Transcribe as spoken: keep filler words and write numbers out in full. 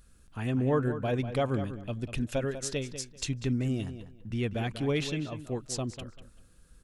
I am ordered by the government of the Confederate States to demand the evacuation of Fort Sumter.